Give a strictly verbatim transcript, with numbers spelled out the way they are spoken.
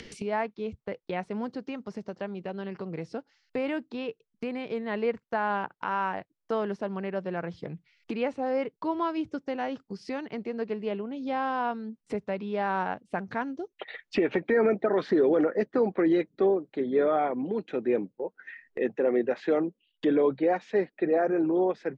que, está, que hace mucho tiempo se está tramitando en el Congreso, pero que tiene en alerta a todos los salmoneros de la región. Quería saber cómo ha visto usted la discusión. Entiendo que el día lunes ya um, se estaría zanjando. Sí, efectivamente, Rocío. Bueno, este es un proyecto que lleva mucho tiempo en tramitación, que lo que hace es crear el nuevo